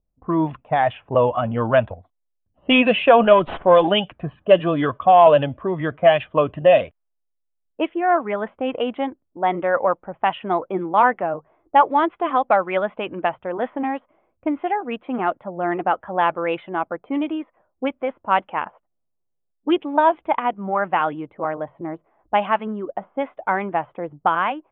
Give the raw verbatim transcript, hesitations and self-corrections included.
improve cash flow on your rentals. See the show notes for a link to schedule your call and improve your cash flow today. If you're a real estate agent, lender, or professional in Largo that wants to help our real estate investor listeners, consider reaching out to learn about collaboration opportunities with this podcast. We'd love to add more value to our listeners by having you assist our investors buy